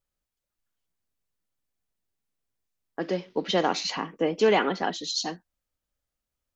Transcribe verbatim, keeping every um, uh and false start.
啊，对，我不需要倒时差，对，就两个小时时差。